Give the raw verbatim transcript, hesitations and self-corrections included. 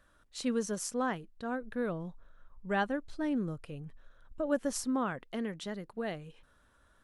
She was a slight, dark girl, rather plain-looking, but with a smart, energetic way.